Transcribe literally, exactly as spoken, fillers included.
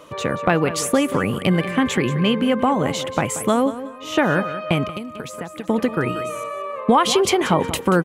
by which slavery in the country may be abolished by slow, sure, and imperceptible degrees. Washington hoped for a